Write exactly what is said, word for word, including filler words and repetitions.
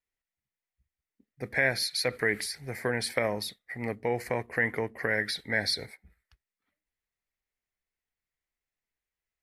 The pass separates the Furness Fells from the Bowfell-Crinkle Crags massif.